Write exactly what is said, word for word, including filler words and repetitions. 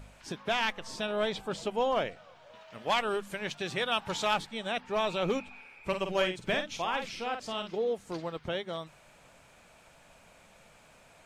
Sit back at center ice for Savoy. And Waterroot finished his hit on Prasovsky, and that draws a hoot from the Blades bench. Five shots on goal for Winnipeg on